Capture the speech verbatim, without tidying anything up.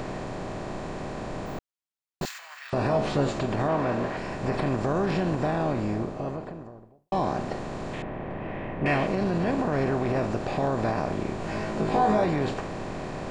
It helps us determine the conversion value of a convertible bond. Now, in the numerator, we have the par value. The par value is